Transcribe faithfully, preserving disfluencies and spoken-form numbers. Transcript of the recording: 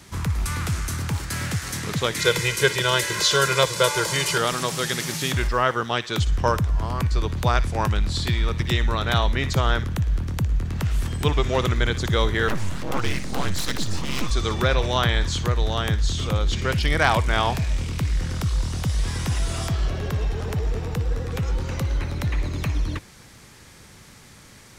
Looks like seventeen fifty-nine concerned enough about their future. I don't know if they're going to continue to drive or might just park onto the platform and see, let the game run out. Meantime, a little bit more than a minute to go here. forty point one six to the Red Alliance. Red Alliance uh, stretching it out now.